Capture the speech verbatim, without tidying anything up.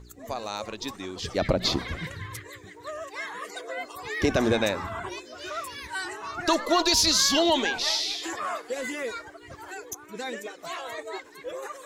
palavra de Deus e a pratica. Quem tá me entendendo? Então, quando esses homens